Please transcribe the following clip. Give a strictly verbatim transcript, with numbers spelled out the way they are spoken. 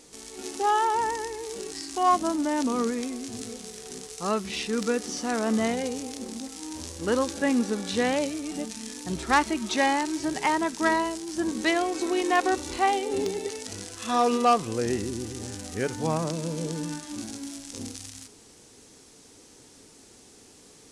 Thanks for the memory of Schubert's serenade, little things of jade, and traffic jams and anagrams and bills we never paid. How lovely it was.